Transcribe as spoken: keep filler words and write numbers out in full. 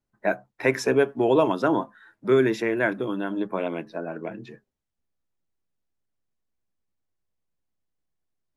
Ya, tek sebep bu olamaz ama böyle şeyler de önemli parametreler bence.